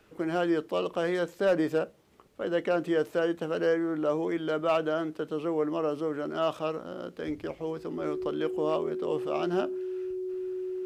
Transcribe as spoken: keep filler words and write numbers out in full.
يكون هذه الطلقة هي الثالثة، فإذا كانت هي الثالثة فلا يجوز له إلا بعد أن تتزوج المرأة زوجا آخر تنكحه ثم يطلقها ويتوفى عنها.